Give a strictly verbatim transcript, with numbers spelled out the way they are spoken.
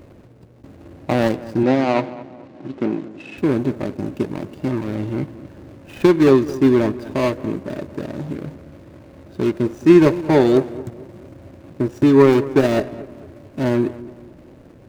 Alright, so now you can, should, if I can get my camera in here, should be able to see what I'm talking about down here. So you can see the hole, you can see where it's at, and